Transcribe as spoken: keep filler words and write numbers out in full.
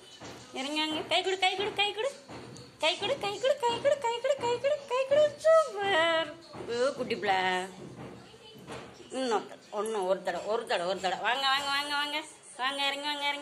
இறங்காங்க. கை கொடு கை கொடு கை கொடு கை கொடு கை கொடு கை கொடு கை கொடு கை கொடு கை கொடு. சூப்பர் குட்டி பிள்ளை. இன்னொருத்தர் ஒன்று ஒரு தடவை ஒரு தடவை ஒரு தடவை வாங்க வாங்க வாங்க வாங்க வாங்க இறங்கி வாங்க இறங்கி